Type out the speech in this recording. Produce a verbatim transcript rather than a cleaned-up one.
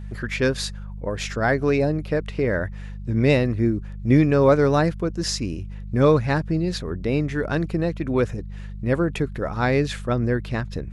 handkerchiefs or straggly unkempt hair, the men who knew no other life but the sea, no happiness or danger unconnected with it, never took their eyes from their captain.